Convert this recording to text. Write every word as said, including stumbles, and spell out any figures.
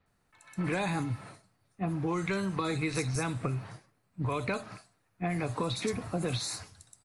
Graham, emboldened by his example, got up and accosted others.